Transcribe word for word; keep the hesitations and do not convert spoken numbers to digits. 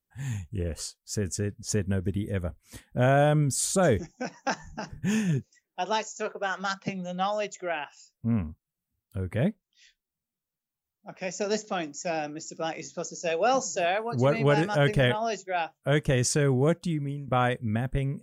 Yes, said said said nobody ever. Um, so, I'd like to talk about mapping the knowledge graph. Mm. Okay. Okay, so at this point, uh, Mister Black, you're supposed to say, "Well, sir, what do you what, mean what, by mapping okay. the knowledge graph?" Okay, so what do you mean by mapping